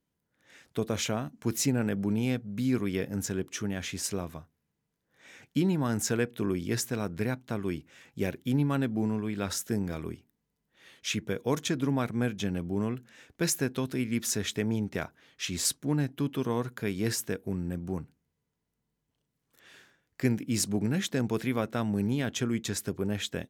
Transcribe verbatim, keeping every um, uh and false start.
Tot așa, puțină nebunie biruie înțelepciunea și slava. Inima înțeleptului este la dreapta lui, iar inima nebunului la stânga lui. Și pe orice drum ar merge nebunul, peste tot îi lipsește mintea și spune tuturor că este un nebun. Când izbucnește împotriva ta mânia celui ce stăpânește,